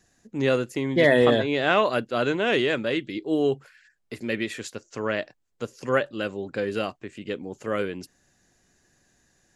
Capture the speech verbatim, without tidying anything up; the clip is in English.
And the other team yeah, just punting yeah. it out. I, I don't know. Yeah, maybe. Or if maybe it's just a threat. The threat level goes up if you get more throw-ins.